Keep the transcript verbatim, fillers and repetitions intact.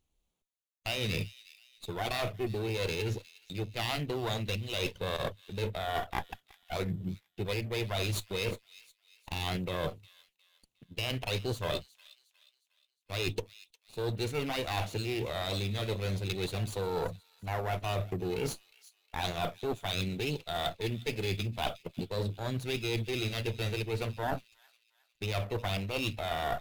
Fine. So what I have to do here is you can do one thing like uh, the, uh, uh, divide by y square and uh, then try to solve, right? So this is my actually uh, linear differential equation. So now what I have to do is I have to find the uh, integrating factor, because once we get the linear differential equation form, we have to find the uh,